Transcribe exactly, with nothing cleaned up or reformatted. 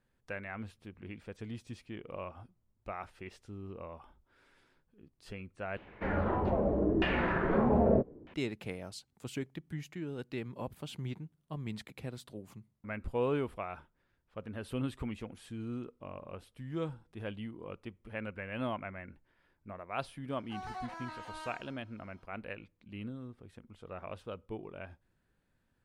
der nærmest blev helt fatalistiske og bare festede og tænkte, der er... Dette kaos forsøgte bystyret at dæmme op for smitten og mindske katastrofen. Man prøvede jo fra, fra den her sundhedskommissions side at, at styre det her liv, og det handler blandt andet om, at man, når der var sygdom i en bygning, så forsejlede man den, og man brændte alt linned, for eksempel, så der har også været bål af